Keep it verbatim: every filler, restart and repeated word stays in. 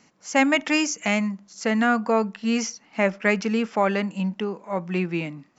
cemeteries and synagogues have gradually fallen into oblivion